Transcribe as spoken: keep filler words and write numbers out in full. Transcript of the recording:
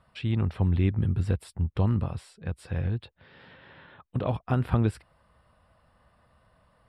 schien und vom Leben im besetzten Donbass erzählt. Und auch Anfang des